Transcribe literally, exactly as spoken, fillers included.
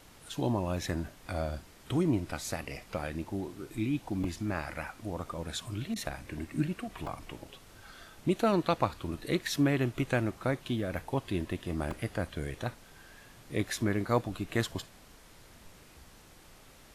suomalaisen ää, toimintasäde tai niin kuin liikkumismäärä vuorokaudessa on lisääntynyt, yli tuplaantunut. Mitä on tapahtunut? Eikö meidän pitänyt kaikki jäädä kotiin tekemään etätöitä? Eikö meidän kaupunkikeskusta